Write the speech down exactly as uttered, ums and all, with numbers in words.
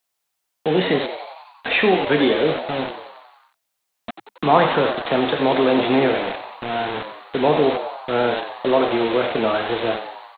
Well, this is a short video of my first attempt at model engineering. Um, the model, uh, a lot of you will recognize, is a